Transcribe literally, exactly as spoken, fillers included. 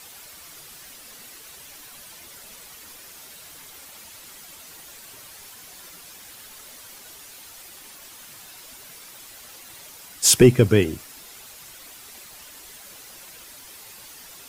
Speaker B.